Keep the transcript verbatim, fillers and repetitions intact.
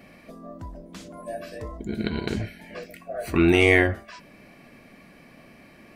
Mm. From there,